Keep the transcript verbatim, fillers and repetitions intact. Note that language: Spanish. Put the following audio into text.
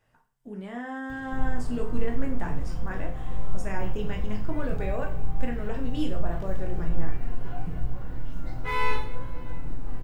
unas locuras mentales, ¿vale? O sea, y te imaginas como lo peor, pero no lo has vivido para poderte lo imaginar.